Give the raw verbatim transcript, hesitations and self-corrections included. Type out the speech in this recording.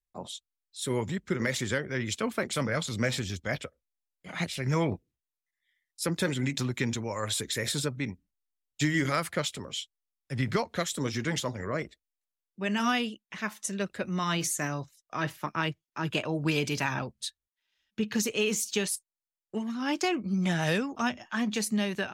else. So if you put a message out there, you still think somebody else's message is better. But actually, no. Sometimes we need to look into what our successes have been. Do you have customers? If you've got customers, you're doing something right. When I have to look at myself, I, I, I get all weirded out because it is just, well, I don't know. I, I just know that